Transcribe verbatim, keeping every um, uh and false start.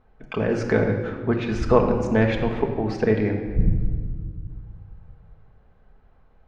Glasgow, which is Scotland's national football stadium.